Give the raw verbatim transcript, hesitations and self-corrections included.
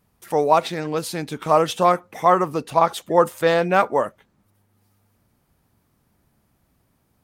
for watching and listening to Cottage Talk, part of the TalkSport Fan Network.